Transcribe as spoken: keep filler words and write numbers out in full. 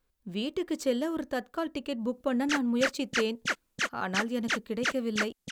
வீட்டுக்குச் செல்ல ஒரு Tatkal ticket book பண்ண நான் முயற்சித்தேன், ஆனால் எனக்கு கிடைக்கவில்லை.